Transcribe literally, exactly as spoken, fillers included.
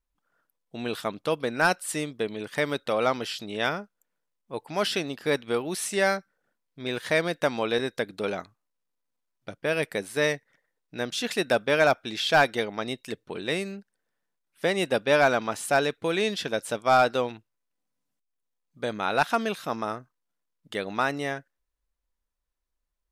ומלחמתו בנאצים במלחמת העולם השנייה, או כמו שנקראת ברוסיה, מלחמת המולדת הגדולה. בפרק הזה נמשיך לדבר על הפלישה הגרמנית לפולין, ונדבר על המסע לפולין של הצבא האדום. במהלך המלחמה, גרמניה